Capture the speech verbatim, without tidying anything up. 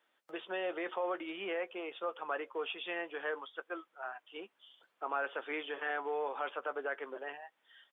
अब इसमें way forward यही है कि इस वक्त हमारी कोशिशें जो है मुस्तकिल थी। हमारे सफ़ीर जो हैं वो हर सतह पे जाके मिले हैं,